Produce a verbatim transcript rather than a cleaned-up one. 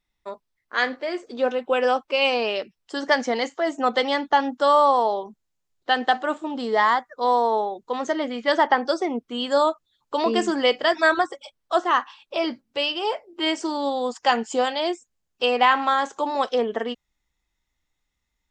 Antes yo recuerdo que sus canciones pues no tenían tanto, tanta profundidad o, ¿cómo se les dice? O sea, tanto sentido, como que sus Sí, letras nada más, eh, o sea, el pegue de sus canciones era más como el ritmo